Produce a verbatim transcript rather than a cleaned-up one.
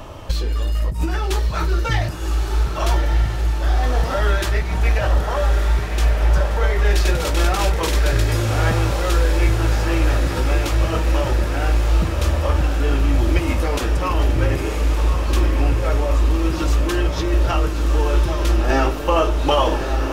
Shit. Man, what the fuck is that? Oh, I ain't never heard of that nigga. We got a roll. Break that shit up, man. I don't fuck with that nigga. I ain't even heard of that nigga. I seen that nigga, man. Fuck no, man. Fuck this little you with me. Tone to tone, baby. You wanna talk about some real, just real shit? College boy, man. Fuck both.